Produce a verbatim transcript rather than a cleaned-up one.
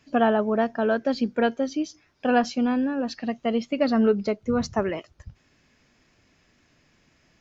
per a elaborar calotes i pròtesis relacionant-ne les característiques amb l'objectiu establert.